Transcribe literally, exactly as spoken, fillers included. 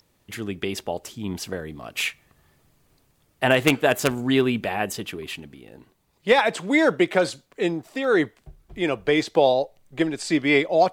Major League Baseball teams very much. And I think that's a really bad situation to be in. Yeah, it's weird because in theory, you know, baseball, given its C B A, ought